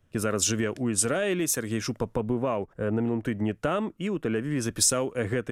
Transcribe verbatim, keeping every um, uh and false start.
які зараз жыве ў Ізраілі. Сяргей Шупа пабываў на мінулым тыдні там і ў Тель-Авіве запісаў гэты